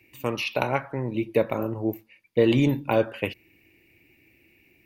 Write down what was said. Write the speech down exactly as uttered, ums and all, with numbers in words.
Von Staaken liegt der Bahnhof Berlin-Albrecht.